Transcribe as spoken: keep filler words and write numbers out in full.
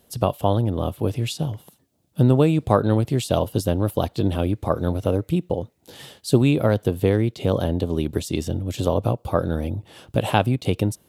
It's about falling in love with yourself. And the way you partner with yourself is then reflected in how you partner with other people. So we are at the very tail end of Libra season, which is all about partnering. But have you taken